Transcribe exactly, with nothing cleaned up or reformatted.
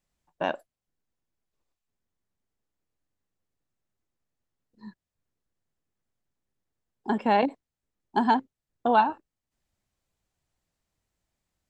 But okay. Uh-huh. Oh wow.